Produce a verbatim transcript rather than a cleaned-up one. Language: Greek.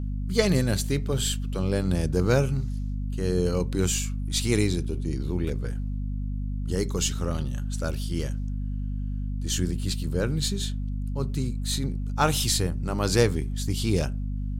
Βγαίνει ένας τύπος που τον λένε Ντεβέρν και ο οποίος ισχυρίζεται ότι δούλευε για είκοσι χρόνια στα αρχεία της σουηδικής κυβέρνησης, ότι άρχισε να μαζεύει στοιχεία